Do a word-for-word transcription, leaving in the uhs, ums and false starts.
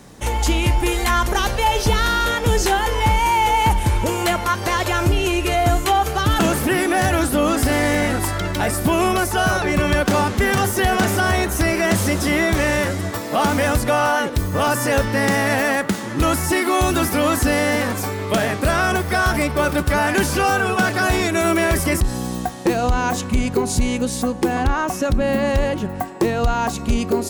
Te pilhar pra beijar no rolê, o meu papel de amiga eu vou falar. Os primeiros duzentos, a espuma sobe no meu copo e você vai saindo sem ressentimento. Ó meus goles, ó seu tempo. Nos segundos duzentos, vai entrar no carro enquanto cai no choro, vai cair no meu esquecimento. Eu acho que consigo superar seu beijo. Eu acho que consigo